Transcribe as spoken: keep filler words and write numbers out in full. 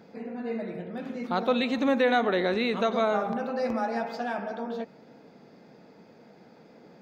लिखित में भी हाँ तो लिखित में देना पड़ेगा जी। तब हमने तो देख हमारे अफसर है, हमने तो उनसे